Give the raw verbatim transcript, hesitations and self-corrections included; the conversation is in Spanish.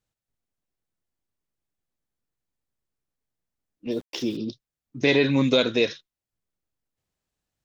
Ok. Ver el mundo arder.